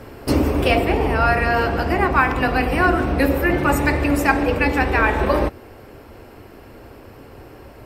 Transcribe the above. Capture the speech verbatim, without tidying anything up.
cafe है और अगर आप आर्ट लवर हैं और डिफरेंट पर्सपेक्टिव से आप देखना चाहते हैं आर्ट को,